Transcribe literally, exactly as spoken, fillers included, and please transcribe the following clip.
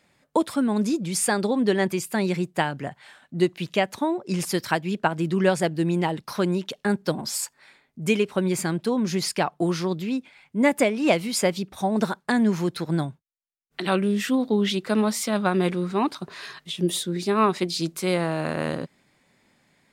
Autrement dit, du syndrome de l'intestin irritable. Depuis quatre ans, il se traduit par des douleurs abdominales chroniques intenses. Dès les premiers symptômes jusqu'à aujourd'hui, Nathalie a vu sa vie prendre un nouveau tournant. Alors le jour où j'ai commencé à avoir mal au ventre, je me souviens, en fait, j'étais... Euh...